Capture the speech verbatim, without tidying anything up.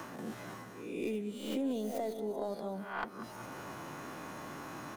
与居民在做沟通。